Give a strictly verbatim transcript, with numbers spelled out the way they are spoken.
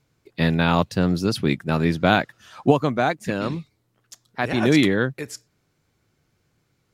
and now Tim's this week. Now that he's back. Welcome back, Tim. Happy yeah, New Year. It's